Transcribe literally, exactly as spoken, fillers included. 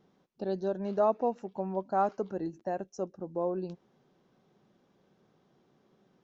Tre giorni dopo fu convocato per il terzo Pro Bowl in